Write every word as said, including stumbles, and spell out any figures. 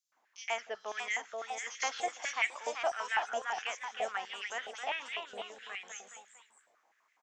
As a bonus, the sessions have also allowed me to get to know my neighbors and make new friends.